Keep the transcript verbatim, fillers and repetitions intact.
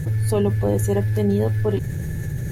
solo puede ser obtenido por el